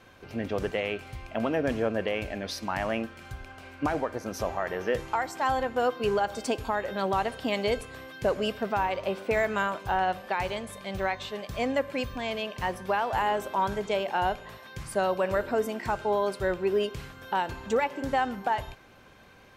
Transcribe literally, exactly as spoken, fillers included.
they can enjoy the day. And when they're enjoying the day and they're smiling, my work isn't so hard, is it? Our style at Evoke, we love to take part in a lot of candids, but we provide a fair amount of guidance and direction in the pre-planning as well as on the day of. So when we're posing couples, we're really um, directing them, but